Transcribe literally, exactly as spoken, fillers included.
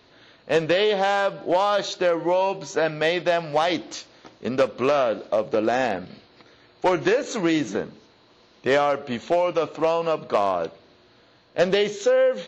And they have washed their robes and made them white in the blood of the Lamb. For this reason, they are before the throne of God, and they serve